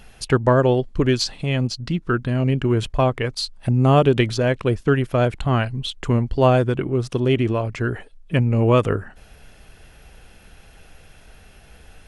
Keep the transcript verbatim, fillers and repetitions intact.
Mister Bartle put his hands deeper down into his pockets and nodded exactly thirty-five times to imply that it was the lady lodger and no other.